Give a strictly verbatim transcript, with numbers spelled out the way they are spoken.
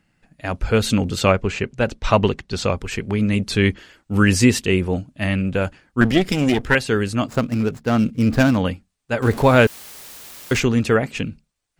our personal discipleship. That's public discipleship. We need to resist evil, and uh, rebuking the oppressor is not something that's done internally. That requires social interaction.